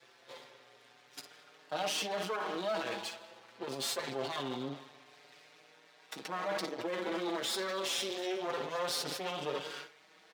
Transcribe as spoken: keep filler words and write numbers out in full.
All she ever wanted was a stable home. The product of the broken home herself, she knew what it was to feel the